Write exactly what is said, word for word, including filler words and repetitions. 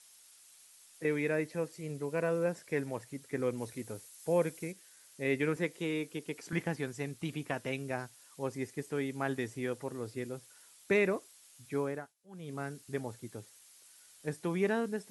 Te hubiera dicho sin lugar a dudas que, el mosquito, que los mosquitos, porque eh, yo no sé qué, qué, qué explicación científica tenga o si es que estoy maldecido por los cielos, pero yo era un imán de mosquitos. Estuviera donde